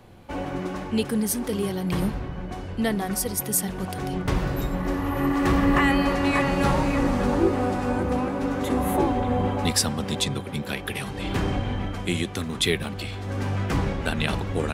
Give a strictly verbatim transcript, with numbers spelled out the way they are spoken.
నీకు నిజం తెలియాలా నీయో నన్ను అనుసరిస్తే సరిపోతుంది. నీకు సంబంధించింది ఒకటి ఇంకా ఇక్కడే ఉంది. ఈ యుద్ధం నువ్వు చేయడానికి దాన్ని ఆపుకోవడానికి